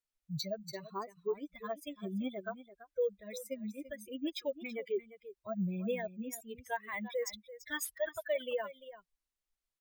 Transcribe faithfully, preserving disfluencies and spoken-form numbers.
जब जहाज पूरी तरह से हिलने लगा तो डर से मेरे पसीने छूटने लगे और मैंने अपनी सीट का हैंड रेस्ट कसकर पकड़ लिया।